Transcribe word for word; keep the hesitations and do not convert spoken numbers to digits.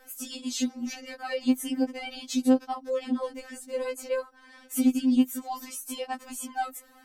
Стилищем уже для коалиции, когда речь идет о более молодых избирателях, среди лиц в возрасте от восемнадцати